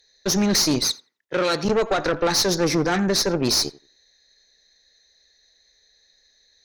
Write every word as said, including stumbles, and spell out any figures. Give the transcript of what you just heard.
dos mil sis, relativa a quatre places d'ajudant de servici.